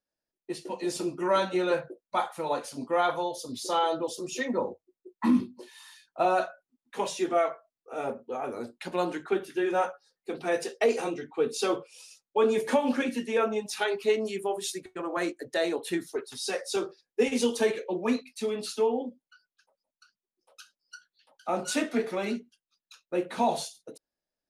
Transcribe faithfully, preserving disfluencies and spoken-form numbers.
is put in some granular backfill, like some gravel, some sand, or some shingle. uh, costs you about uh, I don't know, a couple hundred quid to do that, compared to eight hundred quid. So when you've concreted the onion tank in, you've obviously got to wait a day or two for it to set. So these will take a week to install. And typically, they cost